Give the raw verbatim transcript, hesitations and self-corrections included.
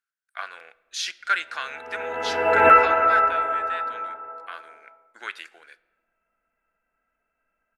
あのしっかりかんでもしっかり考えた上でどんどんあの動いていこうね